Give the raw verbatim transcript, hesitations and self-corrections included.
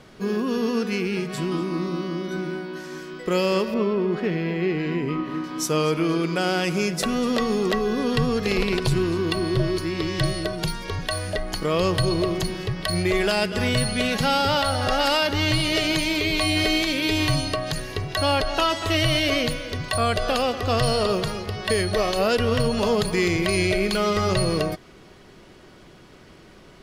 प्रभु हे सरू नाही झूरी झूरी प्रभु नीलाद्रि बिहारी कटके अटक हेबारु मोदीन।